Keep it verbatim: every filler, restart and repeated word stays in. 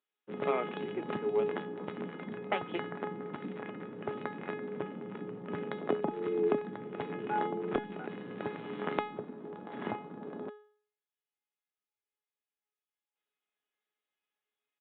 Uh, can you get me the weather? Thank you.